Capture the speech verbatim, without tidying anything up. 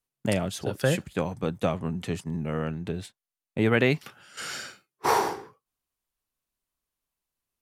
Yeah, I just watched Are you ready?